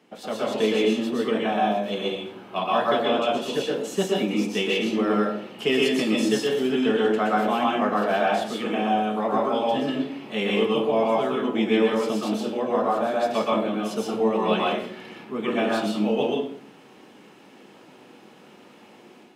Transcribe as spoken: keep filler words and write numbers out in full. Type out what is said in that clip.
several stations. We're going to have a uh, archaeological sifting station where kids can sift through the dirt, try to find artifacts. We're going to have Robert Walton, a local author, who will be there with some Civil War artifacts, talking about Civil War life. We're going to have some old